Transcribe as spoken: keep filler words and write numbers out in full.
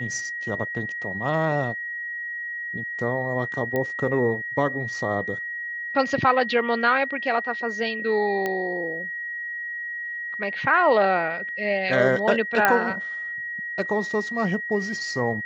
que ela tem que tomar, então ela acabou ficando bagunçada. Quando você fala de hormonal, é porque ela tá fazendo. Como é que fala? É, É, é, hormônio é como, pra. é como se fosse uma reposição